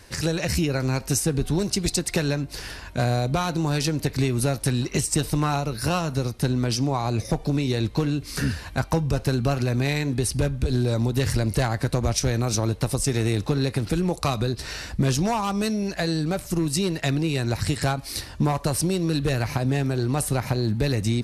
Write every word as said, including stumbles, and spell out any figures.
خلال الأخيرة نهار السبت وانت باش تتكلم آه بعد مهاجمتك لوزارة الاستثمار غادرت المجموعة الحكومية الكل قبة البرلمان بسبب المداخلة متاعك. تو بعد شوية نرجع للتفاصيل هذه الكل، لكن في المقابل مجموعة من المفروزين أمنيا الحقيقة معتصمين من البارح أمام المسرح البلدي